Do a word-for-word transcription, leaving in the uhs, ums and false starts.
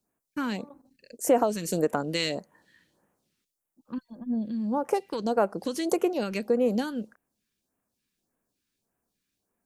はい。シェアハウスに住んでたんで、うんうんうん。まあ結構長く、個人的には逆になん